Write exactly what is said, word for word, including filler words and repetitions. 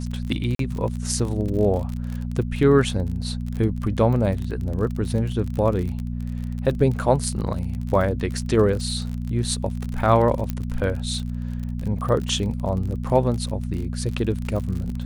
to the eve of the Civil War, the Puritans, who predominated in the representative body, had been constantly, by a dexterous use of the power of the purse, encroaching on the province of the executive government.